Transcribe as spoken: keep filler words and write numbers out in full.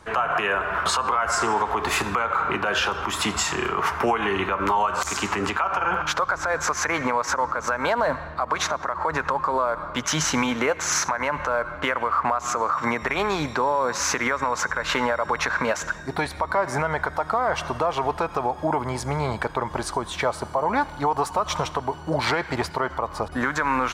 этапе собрать с него какой-то фидбэк и дальше отпустить в поле и там, наладить какие-то индикаторы. Что касается среднего срока замены, обычно проходит около пяти-семи лет с момента первых массовых внедрений до серьезного сокращения рабочих мест. И то есть пока динамика такая, что даже вот этого уровня изменений, которым происходит сейчас и пару лет, его достаточно, чтобы уже перестроить процесс. Людям нужно